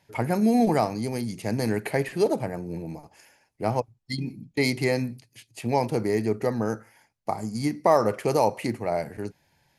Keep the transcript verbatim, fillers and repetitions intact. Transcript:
盘山公路上，因为以前那是开车的盘山公路嘛，然后今这一天情况特别，就专门儿把一半儿的车道辟出来，是